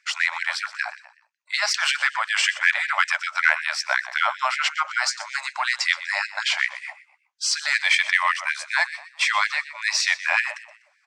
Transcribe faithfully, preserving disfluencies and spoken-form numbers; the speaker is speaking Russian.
нужны ему результаты. Если же ты будешь игнорировать этот ранний знак, то можешь попасть в манипулятивные отношения. Следующий тревожный знак – человек наседает.